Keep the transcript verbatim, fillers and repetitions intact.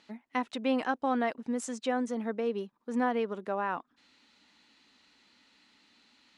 after being up all night with Missus Jones and her baby, was not able to go out.